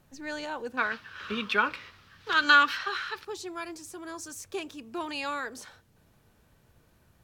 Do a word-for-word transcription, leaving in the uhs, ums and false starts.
He's really out with her. Are you drunk? Not enough. I pushed him right into someone else's skanky, bony arms.